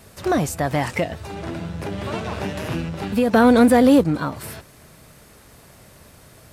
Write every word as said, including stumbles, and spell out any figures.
Meisterwerke. Wir bauen unser Leben auf.